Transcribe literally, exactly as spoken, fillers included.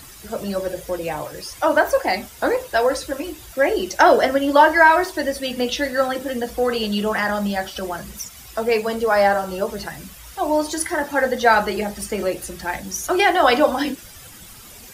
put me over the forty hours. Oh, that's okay. Okay, that works for me. Great. Oh, and when you log your hours for this week, make sure you're only putting the forty and you don't add on the extra ones. Okay, when do I add on the overtime? Oh, well, it's just kind of part of the job that you have to stay late sometimes. Oh yeah, no, I don't mind.